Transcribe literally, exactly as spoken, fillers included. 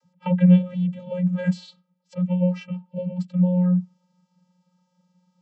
How can I leave you like this? Said Volosha, almost in alarm.